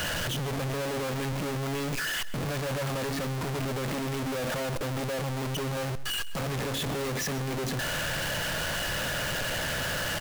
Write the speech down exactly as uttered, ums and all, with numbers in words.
जो पहले वाली गवर्नमेंट थी उन्होंने इतना ज़्यादा हमारे सैनिकों को लिबर्टी नहीं दिया था। पहली बार हम लोग जो है अपनी तरफ से कोई एक्शन नहीं ले सकते।